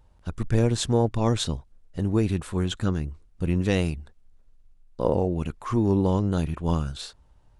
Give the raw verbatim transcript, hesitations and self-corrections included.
I prepared a small parcel and waited for his coming, but in vain. Oh, what a cruel long night it was!